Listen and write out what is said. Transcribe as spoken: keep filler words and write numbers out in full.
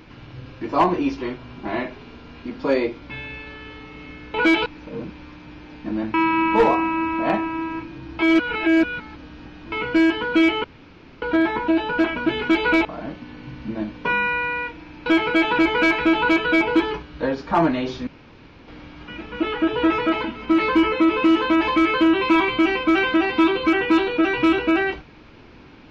If it's on the E string, alright, you play seven, and then pull off, alright? Alright, and then there's combination.